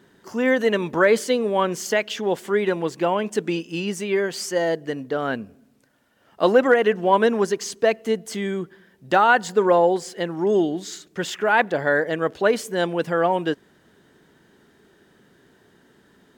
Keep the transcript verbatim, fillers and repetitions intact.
clear that embracing one's sexual freedom was going to be easier said than done. A liberated woman was expected to dodge the roles and rules prescribed to her and replace them with her own desires.